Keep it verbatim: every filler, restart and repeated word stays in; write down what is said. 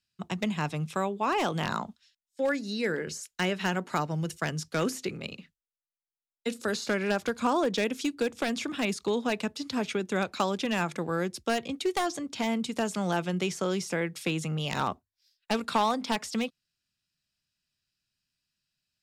I've been having for a while now. For years, I have had a problem with friends ghosting me. It first started after college. I had a few good friends from high school who I kept in touch with throughout college and afterwards, but in two thousand ten, two thousand eleven, they slowly started phasing me out. I would call and text to make